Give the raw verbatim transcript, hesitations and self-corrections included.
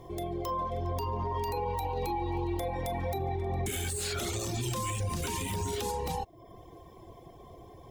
It's Halloween, baby.